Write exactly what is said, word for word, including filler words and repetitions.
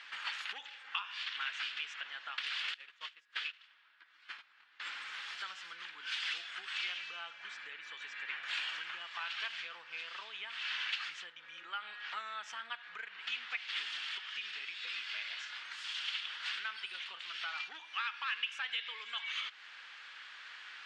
Hook! Ah, masih miss ternyata hooknya dari sosis kering. Kita masih menunggu nih hook-hook yang bagus dari sosis kering. Mendapatkan hero-hero yang bisa dibilang uh, sangat berimpact gitu untuk tim dari P I P S. enam tiga skor sementara. Hook! Ah, panik saja itu Lunok.